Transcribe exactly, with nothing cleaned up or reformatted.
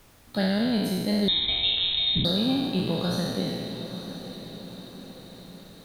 Existen y pocas certezas.